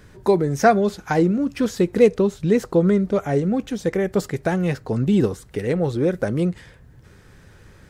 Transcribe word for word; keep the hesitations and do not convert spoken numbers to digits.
Comenzamos. Hay muchos secretos, les comento, hay muchos secretos que están escondidos. Queremos ver también